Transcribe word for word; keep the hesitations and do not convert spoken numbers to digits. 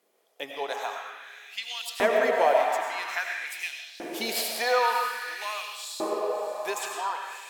and go to hell. He wants everybody to be in heaven with him. He still loves this world.